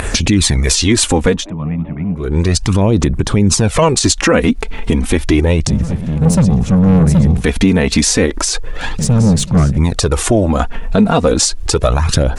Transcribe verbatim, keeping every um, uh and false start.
Introducing this useful vegetable into England is divided between Sir Francis Drake in fifteen eighty and Samuel Ferrari in fifteen eighty-six, some ascribing it to the former and others to the latter.